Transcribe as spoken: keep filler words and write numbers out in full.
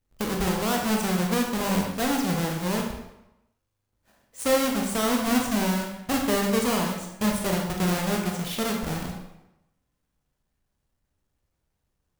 It would be a lot easier to work when all friends were available. So he sighed once more and folded his arms instead of beginning to work as he should have done.